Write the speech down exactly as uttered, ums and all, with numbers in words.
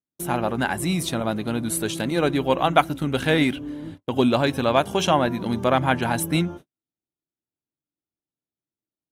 سروران عزیز، شنوندگان دوست داشتنی رادیو قرآن، وقتتون بخیر. به قله های تلاوت خوش آمدید. امیدوارم هر جا هستین